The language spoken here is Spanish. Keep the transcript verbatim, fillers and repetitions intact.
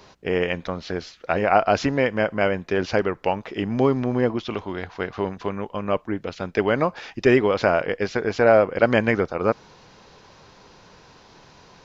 Eh, entonces, ahí- a- así me, me- me aventé el Cyberpunk y muy, muy, muy a gusto lo jugué. Fue, fue un, fue un, un upgrade bastante bueno. Y te digo, o sea, esa esa era, era mi anécdota, ¿verdad?